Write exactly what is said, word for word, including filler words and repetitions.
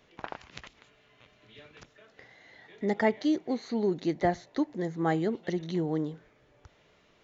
на какие услуги доступны в моем регионе